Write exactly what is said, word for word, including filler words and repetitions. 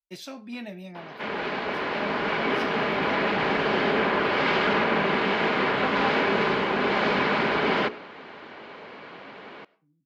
Eso viene bien a la